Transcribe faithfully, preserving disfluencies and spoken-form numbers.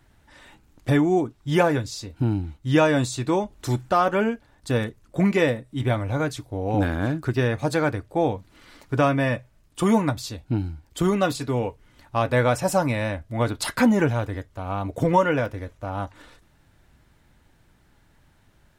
배우 이하연 씨, 음. 이하연 씨도 두 딸을 이제 공개 입양을 해가지고 네. 그게 화제가 됐고 그 다음에 조용남 씨, 음. 조용남 씨도 아 내가 세상에 뭔가 좀 착한 일을 해야 되겠다, 뭐 공헌을 해야 되겠다.